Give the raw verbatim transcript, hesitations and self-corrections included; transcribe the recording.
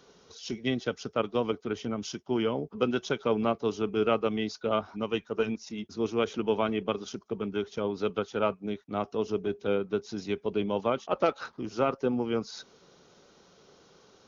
rozstrzygnięcia przetargowe, które się nam szykują. Będę czekał na to, żeby Rada Miejska nowej kadencji złożyła ślubowanie. Bardzo szybko będę chciał zebrać radnych na to, żeby te decyzje podejmować. A tak już żartem mówiąc,